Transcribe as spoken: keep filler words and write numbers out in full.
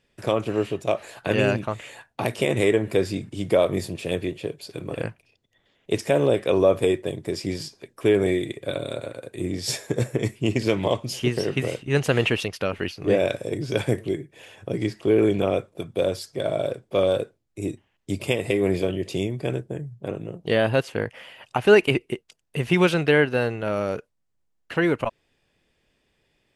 Controversial talk. I Yeah, mean, con I can't hate him because he he got me some championships and like yeah. it's kind of like a love-hate thing because he's clearly uh he's he's a He's monster, he's but he's done some interesting stuff recently. yeah, exactly. Like he's clearly not the best guy, but he you can't hate when he's on your team kind of thing. I don't know. Yeah, that's fair. I feel like if if he wasn't there, then uh Curry would probably.